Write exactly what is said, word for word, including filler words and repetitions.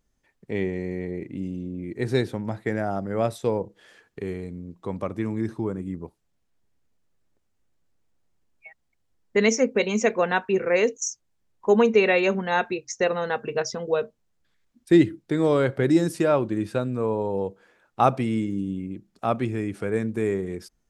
Eh, y es eso, más que nada, me baso en compartir un GitHub en equipo. ¿Tenés experiencia con A P I REST? ¿Cómo integrarías una A P I externa a una aplicación web? Sí, tengo experiencia utilizando A P I, A P Is de diferentes